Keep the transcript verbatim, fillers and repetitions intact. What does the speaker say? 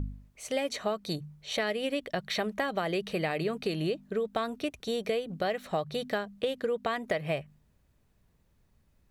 Sledge hockey शारीरिक अक्षमता वाले खिलाड़ियों के लिए रूपांकित की गई बर्फ हॉकी का एक रूपांतर है।